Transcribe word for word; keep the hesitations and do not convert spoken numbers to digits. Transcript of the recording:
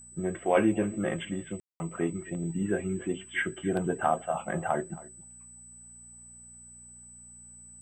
In den vorliegenden Entschließungsanträgen sind in dieser Hinsicht schockierende Tatsachen enthalten.